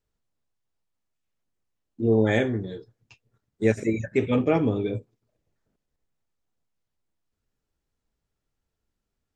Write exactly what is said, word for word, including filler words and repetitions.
Não é, menino? E assim, é tem pano pra manga.